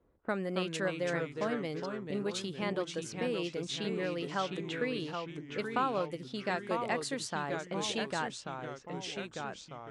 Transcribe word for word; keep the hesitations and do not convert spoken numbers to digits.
From the nature of their employment, in which he handled the spade and she merely held the tree, it followed that he got good exercise and she got